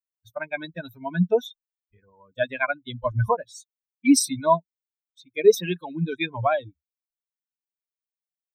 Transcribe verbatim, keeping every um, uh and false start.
pues francamente en estos momentos, pero ya llegarán tiempos mejores. Y si no, si queréis seguir con Windows diez Mobile